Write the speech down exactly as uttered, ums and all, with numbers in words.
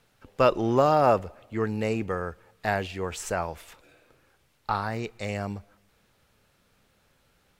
but love your neighbor as yourself. I am